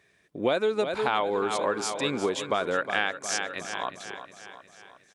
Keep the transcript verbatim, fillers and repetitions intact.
Whether the powers are distinguished by their acts and objects.